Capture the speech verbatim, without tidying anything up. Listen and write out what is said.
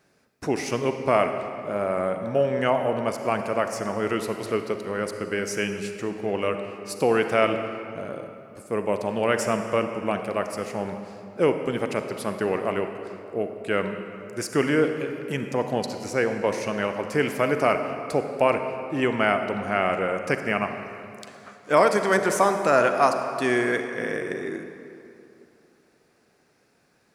pushen upp här. Eh, många av de mest blankade aktierna har ju rusat på slutet. Vi har S B B, Sinch, Truecaller, Storytel. Eh, för att bara ta några exempel på blankade aktier som är upp ungefär trettio procent i år allihop. Och eh, det skulle ju inte vara konstigt i sig om börsen i alla fall tillfälligt här toppar i och med de här eh, teckningarna. Ja, jag tyckte det var intressant där att du... Eh,